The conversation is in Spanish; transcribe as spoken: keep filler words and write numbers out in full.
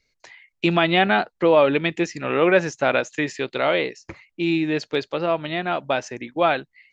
Y mañana probablemente si no lo logras estarás triste otra vez. Y después pasado mañana va a ser igual.